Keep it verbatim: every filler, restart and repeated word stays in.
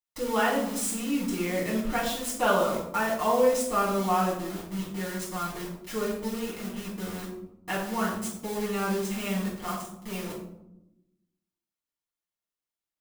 Delighted to see you, dear, and precious fellow. I always thought a lot of you, Meteor responded, joyfully and eagerly, at once holding out his hand across the table.